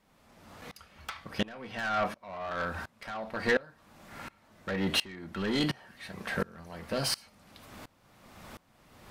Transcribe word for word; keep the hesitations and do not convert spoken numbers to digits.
Okay, now we have our caliper here ready to bleed. Actually, I'm going to turn it around like this.